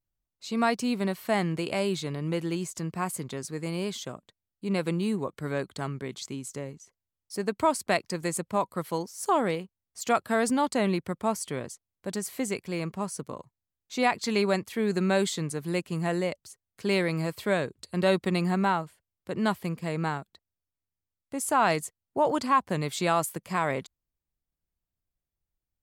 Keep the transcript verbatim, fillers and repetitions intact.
She might even offend the Asian and Middle Eastern passengers within earshot. You never knew what provoked umbrage these days. So the prospect of this apocryphal "sorry" struck her as not only preposterous, but as physically impossible. She actually went through the motions of licking her lips, clearing her throat, and opening her mouth, but nothing came out. Besides, what would happen if she asked the carriage